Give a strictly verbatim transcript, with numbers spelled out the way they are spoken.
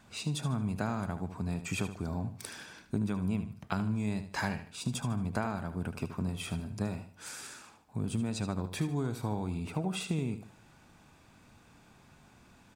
신청합니다 라고 보내주셨고요. 은정님, 악뮤의 달 신청합니다 라고 이렇게 보내주셨는데, 어, 요즘에 제가 너튜브에서 이 혁오씨